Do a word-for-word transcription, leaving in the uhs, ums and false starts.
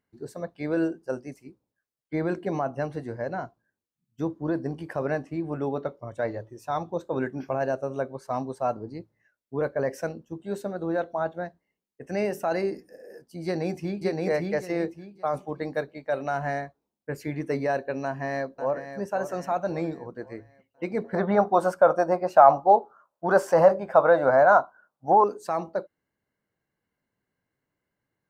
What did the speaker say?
उस समय केबल चलती थी, केबल के माध्यम से जो है ना जो पूरे दिन की खबरें थी वो लोगों तक पहुंचाई जाती थी। शाम को उसका बुलेटिन पढ़ा जाता था, लगभग शाम को सात बजे पूरा कलेक्शन। चूँकि उस समय दो हज़ार पाँच में इतने सारी चीज़ें नहीं थी ये नहीं थी कैसे ट्रांसपोर्टिंग करके करना है, फिर सीडी तैयार करना है, और इतने सारे संसाधन नहीं होते थे। लेकिन फिर भी हम कोशिश करते थे कि शाम को पूरे शहर की खबरें जो है ना वो शाम तक